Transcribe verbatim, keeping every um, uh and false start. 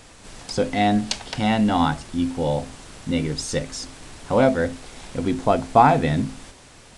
So n cannot equal negative six. However, if we plug five in,